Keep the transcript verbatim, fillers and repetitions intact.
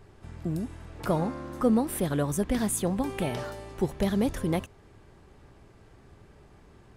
Où, quand, comment faire leurs opérations bancaires pour permettre une activité.